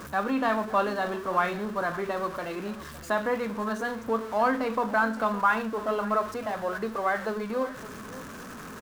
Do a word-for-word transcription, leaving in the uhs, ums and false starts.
every type of college I will provide you, for every type of category separate information, for all type of branch combined total number of seat I have already provided the video.